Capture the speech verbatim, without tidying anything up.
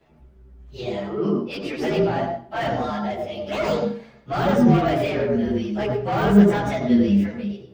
Yeah, ooh, interesting, by, by a lot, I think. Really? Vaughn is one of my favorite movies. Like, Vaughn is a top ten movie for me.